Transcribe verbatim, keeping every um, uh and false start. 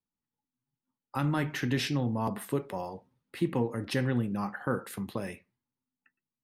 Unlike traditional mob football, people are generally not hurt from play.